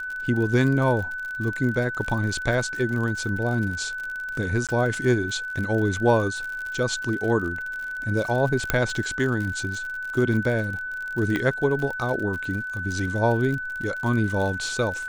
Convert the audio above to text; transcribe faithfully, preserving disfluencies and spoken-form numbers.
He will then know, looking back upon his past ignorance and blindness, that his life is, and always was, justly ordered, and that all his past experiences, good and bad, were the equitable outworking of his evolving yet unevolved self.